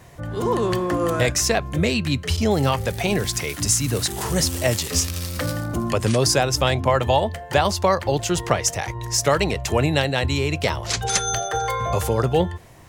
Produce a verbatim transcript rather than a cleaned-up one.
Ooh. Except maybe peeling off the painter's tape to see those crisp edges. But the most satisfying part of all? Valspar Ultra's price tag, starting at twenty-nine ninety-eight a gallon. Affordable?